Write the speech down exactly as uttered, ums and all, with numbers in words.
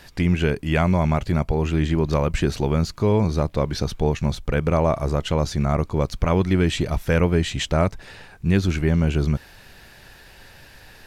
tým, že Jano a Martina položili život za lepšie Slovensko, za to, aby sa spoločnosť prebrala a začala si nárokovať spravodlivejší a férovejší štát. Dnes už vieme, že sme